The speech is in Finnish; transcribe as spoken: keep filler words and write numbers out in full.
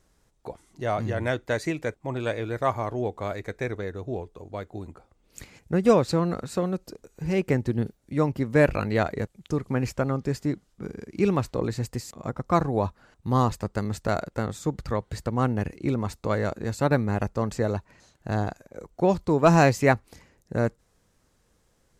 Ja, mm. ja näyttää siltä, että monilla ei ole rahaa ruokaa eikä terveydenhuoltoa, vai kuinka? No joo, se on, se on nyt heikentynyt jonkin verran, ja, ja Turkmenistan on tietysti ilmastollisesti aika karua maasta, tämmöistä subtrooppista manner-ilmastoa, ja, ja sademäärät on siellä ää, kohtuu vähäisiä. Ää,